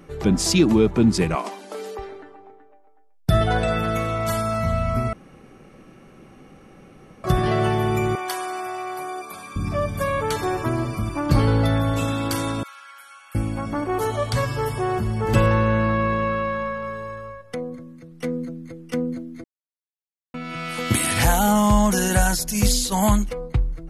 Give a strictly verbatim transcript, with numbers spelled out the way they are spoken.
punt co punt za. Wie hou dit as die son